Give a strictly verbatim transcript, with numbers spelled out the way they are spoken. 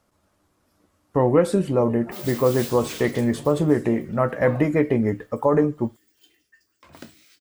Progressives loved it because it was taking responsibility, not abdicating it, according to